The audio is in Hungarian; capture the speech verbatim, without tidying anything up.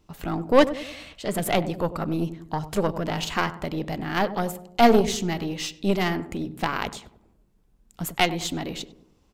a frankót, és ez az egyik ok, ami a trollkodás hátterében áll, az elismerés iránti vágy. Az elismerés